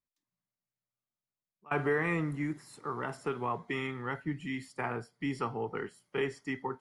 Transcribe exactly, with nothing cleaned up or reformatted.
Liberian youths arrested while being refugee status visa holders face deportation.